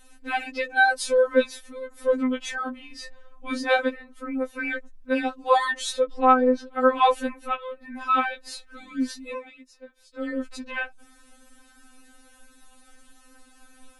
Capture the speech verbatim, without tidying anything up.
That it did not serve as food for the mature bees was evident from the fact that large supplies are often found in hives whose inmates have starved to death.